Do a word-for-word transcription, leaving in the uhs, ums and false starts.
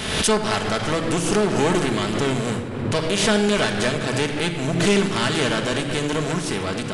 जो भारतांतलो दुसरो व्हड विमानतळ म्हूण तो ईशान्य राज्यां खातीर एक मुखेल म्हाल येरादारी केंद्र म्हूण सेवा दिता.